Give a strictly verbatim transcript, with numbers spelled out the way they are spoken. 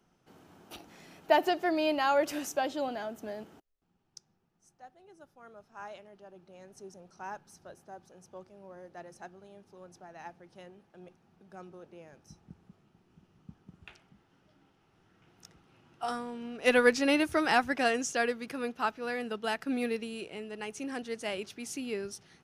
That's it for me, and now we're to a special announcement. Stepping is a form of high energetic dance using claps, footsteps, and spoken word that is heavily influenced by the African gumboot dance. Um, it originated from Africa and started becoming popular in the black community in the nineteen hundreds at H B C Us.